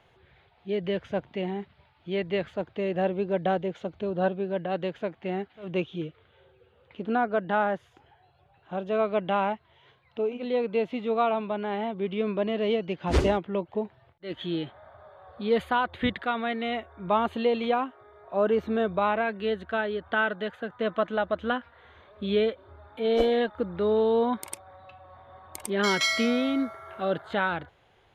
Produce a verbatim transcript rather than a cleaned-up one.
ये देख सकते हैं, ये देख सकते हैं, इधर भी गड्ढा देख सकते हैं, उधर भी गड्ढा देख सकते हैं। अब देखिए कितना गड्ढा है, हर जगह गड्ढा है। तो इसलिए एक देसी जुगाड़ हम बनाए हैं, वीडियो में बने रहिए, दिखाते हैं आप लोग को। देखिए ये सात फीट का मैंने बांस ले लिया और इसमें बारह गेज का ये तार देख सकते हैं, पतला पतला। ये एक दो यहाँ तीन और चार